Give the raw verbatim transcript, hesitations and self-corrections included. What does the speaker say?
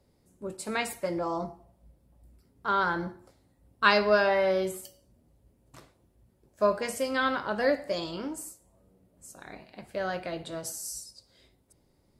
to my spindle. Um, I was focusing on other things. Sorry, I feel like I just,